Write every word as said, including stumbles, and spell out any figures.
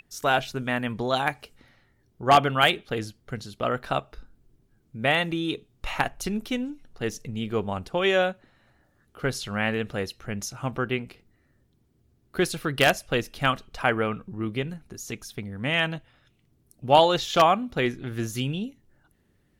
slash the Man in Black. Robin Wright plays Princess Buttercup. Mandy Patinkin plays Inigo Montoya. Chris Sarandon plays Prince Humperdinck. Christopher Guest plays Count Tyrone Rugen, the Six-Finger Man. Wallace Shawn plays Vizzini.